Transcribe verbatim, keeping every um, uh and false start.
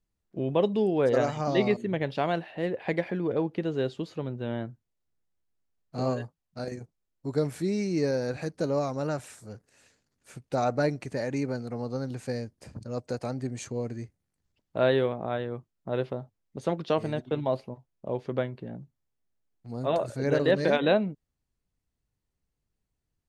وبرضه يعني بصراحة. ليجاسي ما كانش عمل حل... حاجة حلوة قوي كده زي سوسرا من زمان. إيه رأيك؟ اه ايوه. وكان في آه، الحتة اللي هو عملها في في بتاع بنك تقريبا رمضان اللي فات، اللي هو بتاعت عندي مشوار دي. ايوه ايوه عارفها، بس انا ما كنتش عارف ان هي هي في دي. فيلم اصلا او في بنك يعني. ما انت كنت اه ده فاكرها اللي هي في اغنية. اعلان.